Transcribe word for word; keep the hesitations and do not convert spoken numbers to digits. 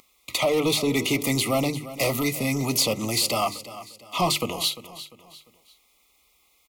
tirelessly to keep things running, everything would suddenly stop. Hospitals,